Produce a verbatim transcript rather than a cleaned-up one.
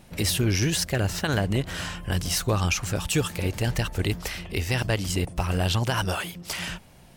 Et ce jusqu'à la fin de l'année. Lundi soir, un chauffeur turc a été interpellé et verbalisé par la gendarmerie.